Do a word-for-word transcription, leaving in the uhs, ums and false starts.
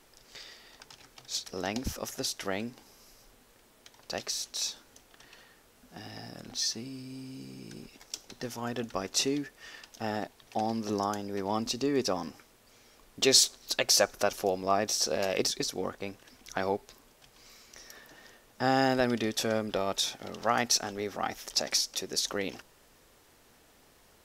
length of the string, text, uh, let's see, divided by two uh, on the line we want to do it on. Just accept that formula. It's uh, it's it's working, I hope. And then we do term dot write, and we write the text to the screen.